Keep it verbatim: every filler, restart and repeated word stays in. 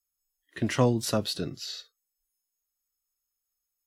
controlled substance.